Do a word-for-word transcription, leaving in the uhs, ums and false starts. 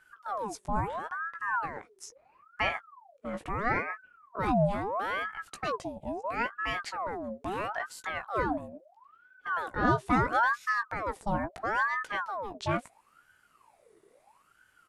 is four words. But after her, one young man of twenty is not maximum bad of step woman. And they all fell asleep on the floor, pulling and tugging at Jeff.